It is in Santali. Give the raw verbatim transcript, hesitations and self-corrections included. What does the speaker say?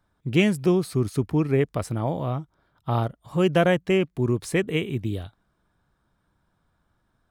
ᱜᱮᱥ ᱫᱚ ᱥᱩᱨᱥᱩᱯᱩᱨ ᱨᱮ ᱯᱟᱥᱱᱟᱣᱚᱜᱼᱟ ᱟᱨ ᱦᱚᱭ ᱫᱟᱨᱟᱭᱛᱮ ᱯᱩᱨᱩᱵ ᱥᱮᱫᱼᱮ ᱤᱫᱤᱭᱟ ᱾